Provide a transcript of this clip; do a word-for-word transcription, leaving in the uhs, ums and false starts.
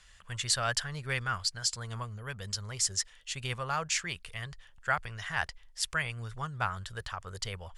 When she saw a tiny gray mouse nestling among the ribbons and laces, she gave a loud shriek and, dropping the hat, sprang with one bound to the top of the table.